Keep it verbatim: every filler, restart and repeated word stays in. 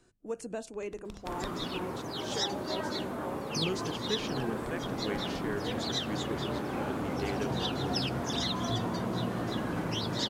What's the best way to comply with my sharing policy? The most efficient and effective way to share research resources is data.